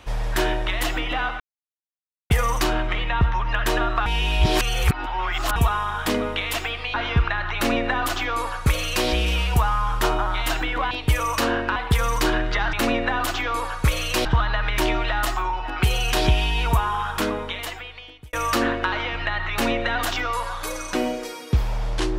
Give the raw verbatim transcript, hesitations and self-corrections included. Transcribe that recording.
Get me love you, me not put nothing about me. Get me me, I am nothing without you. Me, she want. Get me want you, and you, just without you. Me wanna make you love you. Me, she want. Get me need you, I am nothing without you.